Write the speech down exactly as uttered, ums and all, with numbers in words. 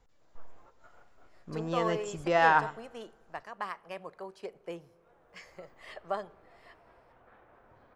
Chúng tôi sẽ kể cho quý vị và các bạn nghe một câu chuyện tình. Vâng.